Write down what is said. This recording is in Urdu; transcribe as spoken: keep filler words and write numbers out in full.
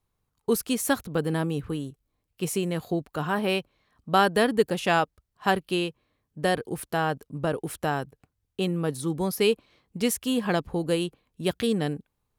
اس کی سخت بدنامی ہوئی کسی نے خوب کہا ہے با درد کشاپ ہر کے در افتاد بر افتاد ان مجذوبوں سے جس کی ہڑپ ہو گئی یقیناً